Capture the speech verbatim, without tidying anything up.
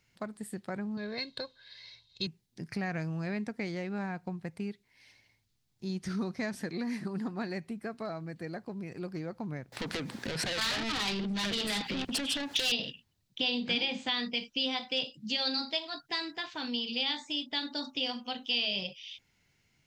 participar en un evento y claro, en un evento que ella iba a competir y tuvo que hacerle una maletica para meter la comida, lo que iba a comer. Porque, o sea, ah, imagínate. Qué, qué interesante. Fíjate, yo no tengo tanta familia así, tantos tíos, porque